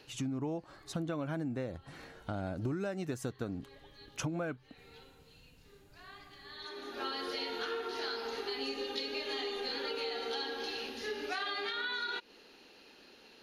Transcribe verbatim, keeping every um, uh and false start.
기준으로 선정을 하는데 아, 논란이 됐었던 정말